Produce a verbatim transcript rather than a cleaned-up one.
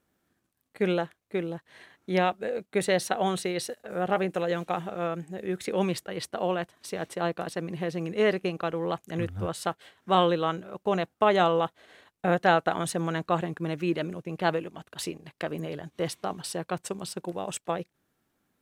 Kyllä, kyllä. Ja ö, kyseessä on siis ö, ravintola, jonka ö, yksi omistajista olet. Sijaitsi aikaisemmin Helsingin Eerikin kadulla ja nyt Kyllä. tuossa Vallilan konepajalla. Ö, Täältä on semmoinen kaksikymmentäviisi minuutin kävelymatka sinne. Kävin eilen testaamassa ja katsomassa kuvauspaikkaa.